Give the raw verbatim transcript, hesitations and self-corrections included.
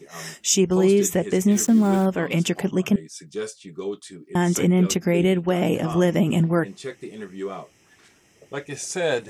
She believes that business and love are intricately connected and an integrated way of living and working. Check the interview out. Like I said,